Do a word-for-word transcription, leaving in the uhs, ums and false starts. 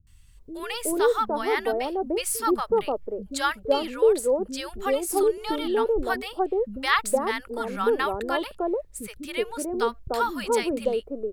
ଉଣେଇଶ ଶହ ବୟାନବେ ବିଶ୍ୱକପ୍‌ରେ ଜଣ୍ଟି ରୋଡ୍ସ ଯେଉଁଭଳି ଶୂନ୍ୟରେ ଲମ୍ଫ ଦେଇ ବ୍ୟାଟ୍ସମ୍ୟାନ୍‌ଙ୍କୁ ରନ୍ ଆଉଟ୍ କଲେ, ସେଥିରେ ମୁଁ ସ୍ତବ୍ଧ ହୋଇଯାଇଥିଲି।